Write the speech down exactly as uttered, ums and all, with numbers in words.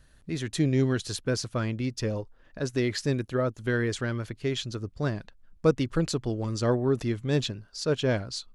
These are too numerous to specify in detail, as they extended throughout the various ramifications of the plant, but the principal ones are worthy of mention, such as